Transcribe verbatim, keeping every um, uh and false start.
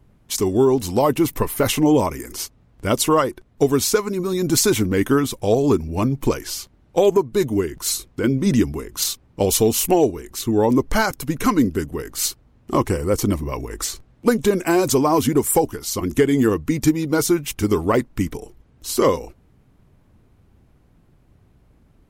It's the world's largest professional audience. That's right. Over seventy million decision makers all in one place. All the big wigs, then medium wigs. Also small wigs who are on the path to becoming big wigs. Okay, that's enough about wigs. LinkedIn Ads allows you to focus on getting your B two B message to the right people. So,